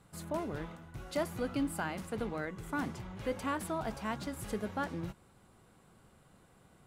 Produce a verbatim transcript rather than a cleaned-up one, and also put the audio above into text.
Forward, just look inside for the word front. The tassel attaches to the button